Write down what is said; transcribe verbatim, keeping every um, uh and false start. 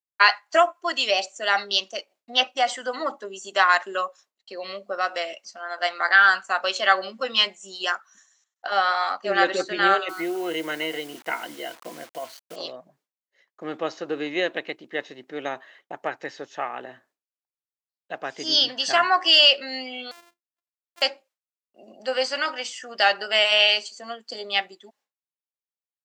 ah, troppo diverso l'ambiente. Mi è piaciuto molto visitarlo, perché comunque, vabbè, sono andata in vacanza, poi c'era comunque mia zia, uh, che è una persona... La tua opinione è più rimanere in Italia come posto, sì. come posto dove vivere, perché ti piace di più la, la parte sociale, la parte sì, di diciamo che mh, dove sono cresciuta, dove ci sono tutte le mie abitudini,